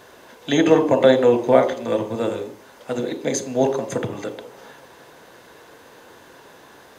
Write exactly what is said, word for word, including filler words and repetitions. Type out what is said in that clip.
lead role பண்ணுற இன்னொரு குவாக்டர் வரும்போது அது அது it makes more comfortable that